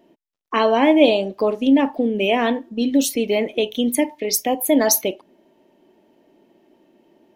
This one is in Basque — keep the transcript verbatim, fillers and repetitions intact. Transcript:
Abadeen koordinakundean bildu ziren ekintzak prestatzen hasteko.